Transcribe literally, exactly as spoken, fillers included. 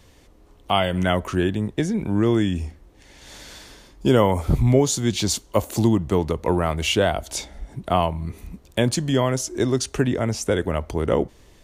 I am now creating isn't really, you know, most of it's just a fluid buildup around the shaft. Um, and to be honest, it looks pretty unaesthetic when I pull it out.